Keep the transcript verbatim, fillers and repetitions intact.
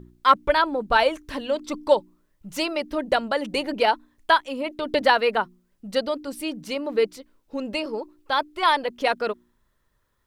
ਆਪਣਾ ਮੋਬਾਈਲ ਥੱਲੋਂ ਚੁੱਕੋ। ਜੇ ਮੈਂਥੋਂ ਡੰਬਲ ਡਿੱਗ ਗਿਆ ਤਾਂ ਇਹ ਟੁੱਟ ਜਾਵੇਗਾ। ਜਦੋਂ ਤੁਸੀਂ ਜਿਮ ਵਿੱਚ ਹੁੰਦੇ ਹੋ ਤਾਂ ਧਿਆਨ ਰੱਖਿਆ ਕਰੋ।